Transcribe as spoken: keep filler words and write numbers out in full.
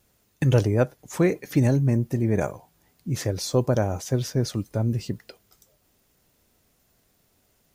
En realidad fue finalmente liberado, y se alzó para hacerse sultán de Egipto.